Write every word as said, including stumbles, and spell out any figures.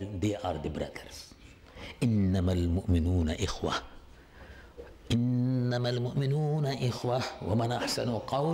They are the brothers. إنما المؤمنون إخوة إنما المؤمنون إخوة ومن أحسن قولا